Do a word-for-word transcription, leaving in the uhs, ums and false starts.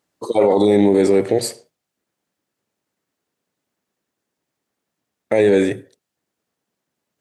Pour avoir donné une mauvaise réponse. Allez, vas-y.